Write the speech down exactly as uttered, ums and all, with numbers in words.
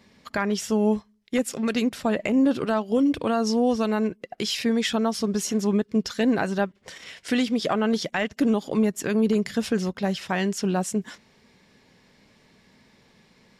gar nicht so jetzt unbedingt vollendet oder rund oder so, sondern ich fühle mich schon noch so ein bisschen so mittendrin. Also da fühle ich mich auch noch nicht alt genug, um jetzt irgendwie den Griffel so gleich fallen zu lassen.